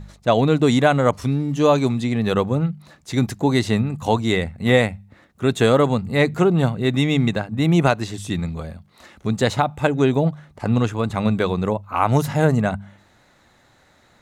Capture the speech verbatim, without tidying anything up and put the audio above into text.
자, 오늘도 일하느라 분주하게 움직이는 여러분, 지금 듣고 계신 거기에, 예, 그렇죠. 여러분, 예, 그럼요. 예, 님입니다. 님이 받으실 수 있는 거예요. 문자 샵 팔구일공, 단문 오십 원, 장문 백 원으로 아무 사연이나